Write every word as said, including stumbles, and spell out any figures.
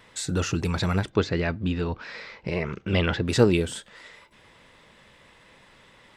dos últimas semanas pues haya habido eh, menos episodios.